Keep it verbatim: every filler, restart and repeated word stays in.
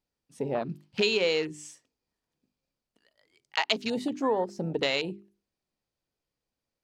See him. He is. If you were to draw somebody